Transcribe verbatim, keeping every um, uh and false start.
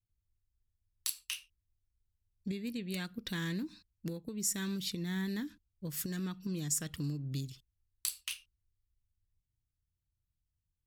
bibiri byakutaano bw'okubisaamu kinaana ofuna makumi asatu mu bbiri.